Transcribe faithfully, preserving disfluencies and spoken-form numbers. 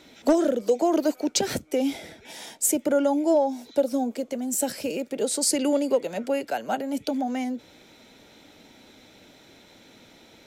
Gordo, gordo, ¿escuchaste? Se prolongó. Perdón que te mensajé, pero sos el único que me puede calmar en estos momentos.